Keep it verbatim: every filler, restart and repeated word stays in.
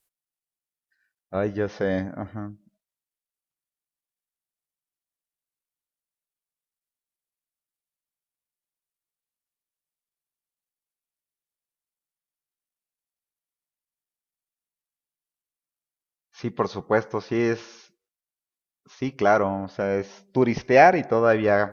Ay, ya sé, ajá. Sí, por supuesto, sí es, sí, claro, o sea, es turistear y todavía